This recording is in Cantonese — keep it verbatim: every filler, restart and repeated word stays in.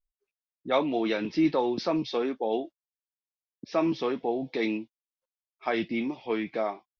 有無人知道深水埗深水埗徑係點去㗎